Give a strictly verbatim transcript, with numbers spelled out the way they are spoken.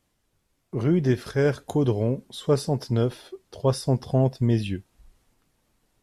Rue des Frères Caudron, soixante-neuf, trois cent trente Meyzieux